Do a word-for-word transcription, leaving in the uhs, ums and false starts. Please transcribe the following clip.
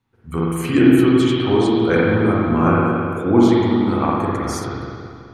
Wird vierundvierzigtausendeinhundert Mal pro Sekunde abgetastet.